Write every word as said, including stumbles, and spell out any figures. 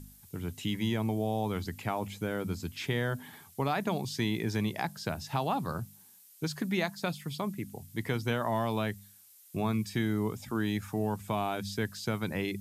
There's a T V on the wall. There's a couch there. There's a chair. What I don't see is any excess. However, this could be excess for some people because there are like one, two, three, four, five, six, seven, eight,